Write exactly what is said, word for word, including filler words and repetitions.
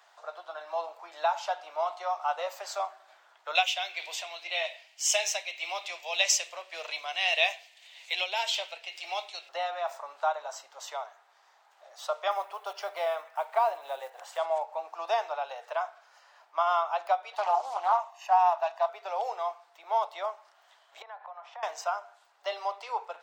soprattutto nel modo in cui lascia Timoteo ad Efeso, lo lascia anche, possiamo dire, senza che Timoteo volesse proprio rimanere, e lo lascia perché Timoteo deve affrontare la situazione. Eh, sappiamo tutto ciò che accade nella lettera, stiamo concludendo la lettera, ma al capitolo uno, già dal capitolo uno, Timoteo viene a conoscenza del motivo per